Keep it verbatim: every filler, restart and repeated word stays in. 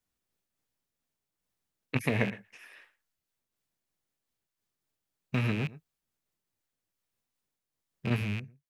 Ujú. Ujú.